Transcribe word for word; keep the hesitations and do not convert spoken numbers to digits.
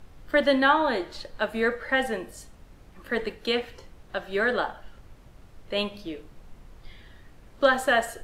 for the knowledge of your presence, and for the gift of your love. Thank you. Bless us